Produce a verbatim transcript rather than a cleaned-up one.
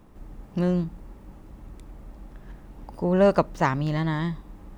มึงกูเลิกกับสามีแล้วนะ